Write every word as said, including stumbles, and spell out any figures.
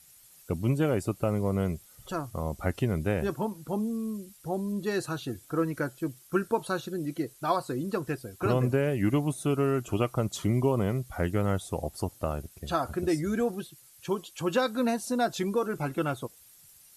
그러니까 문제가 있었다는 거는 자, 어, 밝히는데 범, 범, 범죄 사실, 그러니까 좀 불법 사실은 이렇게 나왔어요. 인정됐어요. 그런데, 그런데 유료 부스를 조작한 증거는 발견할 수 없었다. 이렇게. 자, 밝혔어요. 근데 유료 부스 조, 조작은 했으나 증거를 발견할 수 없.